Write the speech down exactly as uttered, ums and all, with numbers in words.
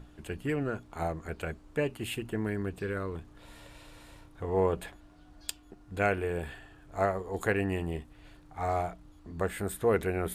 результативно. А это опять ищите мои материалы. Вот. Далее о укоренении. А большинство, это